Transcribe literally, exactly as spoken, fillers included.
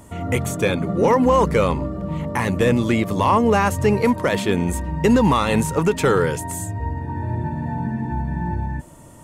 extend warm welcome, and then leave long-lasting impressions in the minds of the tourists.